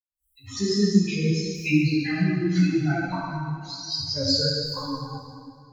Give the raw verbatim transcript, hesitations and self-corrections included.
If this is the case, it is apparently feels like Connor's successor is Connor.